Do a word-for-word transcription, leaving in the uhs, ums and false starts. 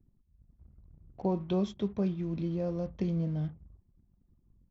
Код доступа Юлия Латынина.